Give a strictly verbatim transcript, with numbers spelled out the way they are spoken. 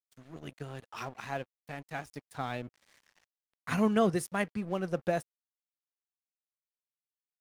really good. I had a fantastic time. I don't know. This might be one of the best